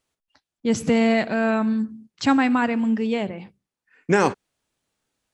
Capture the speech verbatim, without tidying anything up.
Este um, cea mai mare mângâiere. Now,